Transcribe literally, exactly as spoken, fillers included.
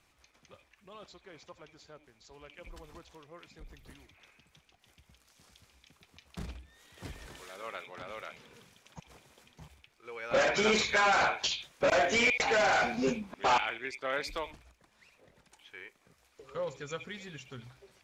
No, no, it's okay. Stuff like this happens. So like everyone waits for her, same thing to you. Voladoras, voladoras. Le voy a dar. ¡Pratisca! ¡Pratisca! ¿Has visto esto? Sí. Хаус, тебя зафризили, что ли?